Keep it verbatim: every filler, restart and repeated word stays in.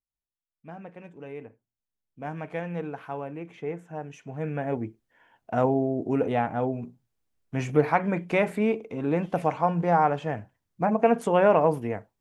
مهما كانت قليله، مهما كان اللي حواليك شايفها مش مهمه قوي، او قل- يعني او مش بالحجم الكافي اللي انت فرحان بيها علشان، مهما كانت صغيره قصدي يعني.